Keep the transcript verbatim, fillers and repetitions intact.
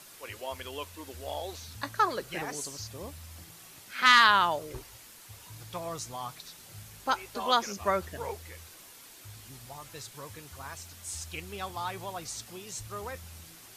What, do you want me to look through the walls? I can't look through yes. the walls of a store. How? The door's locked. But the glass is broken. broken. You want this broken glass to skin me alive while I squeeze through it?